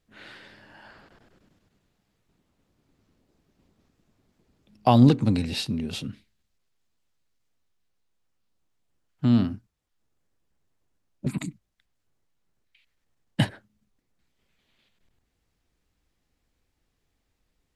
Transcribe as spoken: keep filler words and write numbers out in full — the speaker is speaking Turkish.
Anlık mı gelişsin diyorsun? Hmm.